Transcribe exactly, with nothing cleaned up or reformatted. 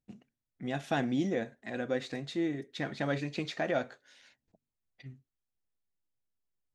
Minha família era bastante. Tinha, tinha bastante gente carioca.